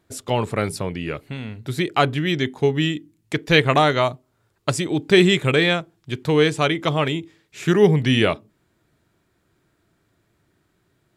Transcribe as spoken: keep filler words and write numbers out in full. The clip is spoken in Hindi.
कॉन्फ्रेंस आउंदी आ, तुसीं अज भी देखो भी कित्थे खड़ा हैगा, असीं उत्थे ही खड़े आ जित्थों ये सारी कहानी शुरू हुंदी आ।